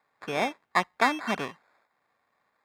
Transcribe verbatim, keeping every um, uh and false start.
그의 악한 하루.